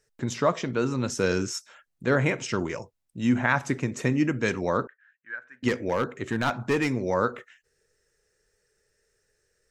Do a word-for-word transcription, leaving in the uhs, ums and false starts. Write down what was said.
Construction businesses, they're a hamster wheel. You have to continue to bid work. You have to get work. If you're not bidding work,